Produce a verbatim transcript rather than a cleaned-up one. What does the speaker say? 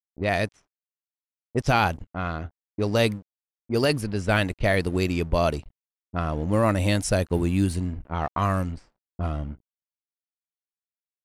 Yeah, it's it's hard. Uh, your leg, your legs are designed to carry the weight of your body. Uh, when we're on a hand cycle, we're using our arms um,